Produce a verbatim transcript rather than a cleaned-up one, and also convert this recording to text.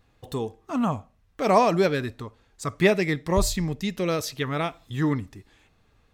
No, no, però lui aveva detto: sappiate che il prossimo titolo si chiamerà Unity.